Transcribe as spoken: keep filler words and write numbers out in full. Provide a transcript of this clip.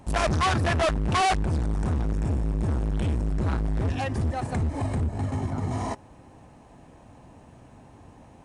Ça prend, c'est notre pote.